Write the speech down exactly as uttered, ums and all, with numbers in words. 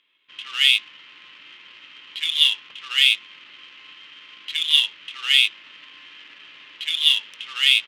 Terrain. Too low. Terrain. Too low. Terrain. Too low. Terrain.